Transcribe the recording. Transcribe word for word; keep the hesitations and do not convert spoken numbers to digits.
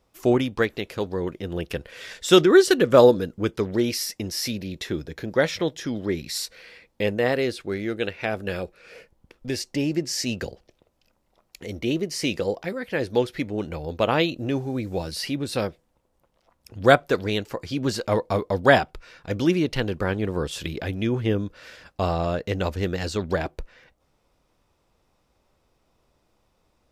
forty Breakneck Hill Road in Lincoln. So there is a development with the race in C D two, the Congressional two race, and that is where you're going to have now this David Siegel. And David Siegel, I recognize most people wouldn't know him, but I knew who he was. He was a rep that ran for, he was a, a, a rep. I believe he attended Brown University. I knew him uh, and of him as a rep.